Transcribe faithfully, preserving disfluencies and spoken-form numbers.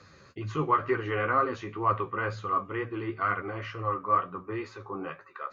Il suo quartier generale è situato presso la Bradley Air National Guard Base, Connecticut.